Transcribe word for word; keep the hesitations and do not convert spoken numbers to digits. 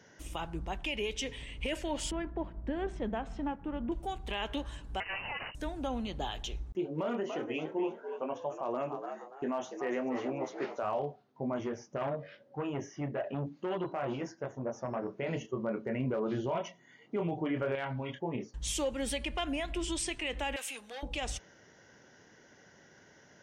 Fábio Baquerete reforçou a importância da assinatura do contrato para a gestão da unidade. Firmando este vínculo, então nós estamos falando que nós teremos um hospital com uma gestão conhecida em todo o país, que é a Fundação Mário Pena, Instituto Mário Pena em Belo Horizonte, e o Mucuri vai ganhar muito com isso. Sobre os equipamentos, o secretário afirmou que as